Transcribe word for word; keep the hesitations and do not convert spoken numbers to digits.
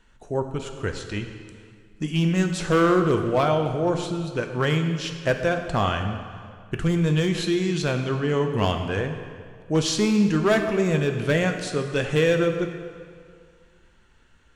Corpus Christi. The immense herd of wild horses that ranged at that time between the Nueces and the Rio Grande was seen directly in advance of the head of the